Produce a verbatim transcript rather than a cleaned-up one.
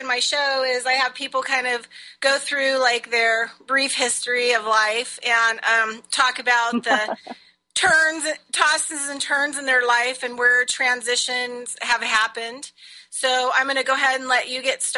my show is I have people kind of go through like their brief history of life and um, talk about the turns, tosses and turns in their life and where transitions have happened. So I'm going to go ahead and let you get started.